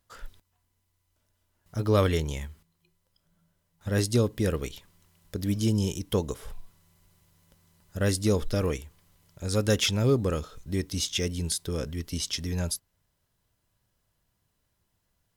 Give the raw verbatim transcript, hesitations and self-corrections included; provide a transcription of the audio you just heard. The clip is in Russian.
Оглавление. Раздел первый. Подведение итогов. Раздел второй. Задачи на выборах две тысячи одиннадцатого — две тысячи двенадцатого.